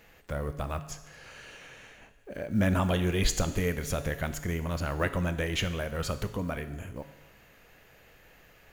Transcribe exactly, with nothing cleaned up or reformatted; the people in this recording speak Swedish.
utan att, men han var jurist samtidigt så att jag kan skriva någon sån här recommendation letter så att du kommer in